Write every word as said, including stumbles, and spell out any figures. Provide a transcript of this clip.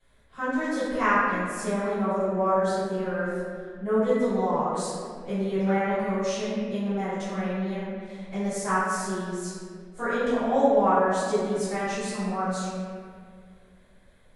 Hundreds of captains sailing over the waters of the earth noted the logs in the Atlantic Ocean, in the Mediterranean, and the South Seas, for into all waters did these venturesome ones